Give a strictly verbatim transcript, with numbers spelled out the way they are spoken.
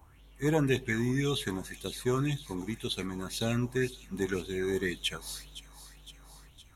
Eran despedidos en las estaciones con gritos amenazantes de los de derechas.